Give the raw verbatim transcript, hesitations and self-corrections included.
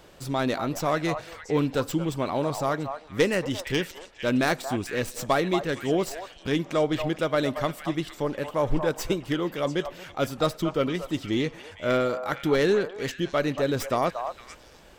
Das ist mal eine Ansage und dazu muss man auch noch sagen, wenn er dich trifft, dann merkst du es. Er ist zwei Meter groß, bringt glaube ich mittlerweile ein Kampfgewicht von etwa hundertzehn Kilogramm mit, also das tut dann richtig weh. Äh, aktuell, er spielt bei den Dallas Stars.